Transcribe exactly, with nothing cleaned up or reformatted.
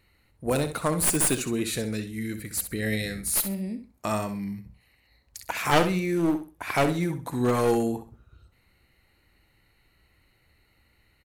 When it comes to a situation that you've experienced, mm-hmm. um, how do you how do you grow